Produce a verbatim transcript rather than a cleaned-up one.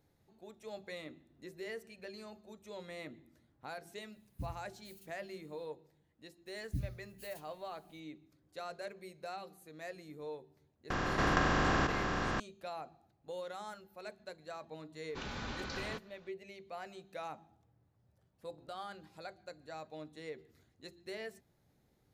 कूचों पे, जिस देश की गलियों कूचों में हर सिमत फहाशी फैली हो, जिस देश में बिनते हवा की चादर भी दाग से मैली हो, जिस देश में का बोरान फलक तक जा पहुँचे, जिस देश में बिजली पानी का फुकदान हलक तक जा पहुँचे, जिस देश